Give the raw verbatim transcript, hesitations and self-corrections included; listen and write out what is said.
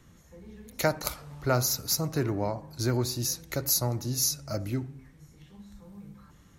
quatre place Saint-Éloi, zéro six, quatre cent dix à Biot